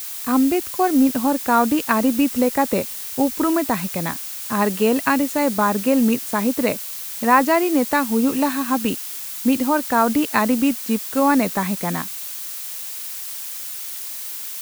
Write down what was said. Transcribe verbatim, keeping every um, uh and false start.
ᱟᱢᱵᱮᱫᱽᱠᱚᱨ ᱢᱤᱫᱦᱚᱲ ᱠᱟᱹᱣᱰᱤ ᱟᱹᱨᱤᱵᱤᱫ ᱞᱮᱠᱟᱛᱮ ᱩᱯᱨᱩᱢᱮ ᱛᱟᱦᱮᱸᱠᱟᱱᱟ ᱟᱨ ᱜᱮᱞᱟᱨᱮᱥᱟᱭ ᱵᱟᱨᱜᱮᱞ ᱢᱤᱛ ᱥᱟᱹᱦᱤᱛᱨᱮ ᱨᱟᱡᱽᱟᱹᱨᱤ ᱱᱮᱛᱟ ᱦᱩᱭᱩᱜ ᱞᱟᱦᱟ ᱦᱟᱹᱵᱤᱡ ᱢᱤᱫᱦᱚᱲ ᱠᱟᱹᱣᱰᱤ ᱟᱹᱨᱤᱵᱤᱫ ᱡᱤᱯᱠᱟᱹᱣᱟᱱᱮ ᱛᱟᱦᱮᱸᱠᱟᱱᱟ ᱾